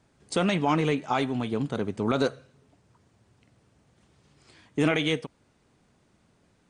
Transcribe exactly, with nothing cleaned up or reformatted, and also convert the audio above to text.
சென்னை வானிலை ஆய்வு மையம் தெரிவித்துள்ளது. இதனிடையே